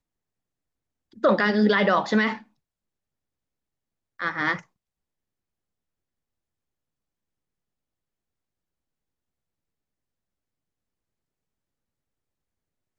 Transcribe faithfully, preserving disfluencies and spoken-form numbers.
สงกรานต์คือลายดอกใช่ไหมอ่าฮะ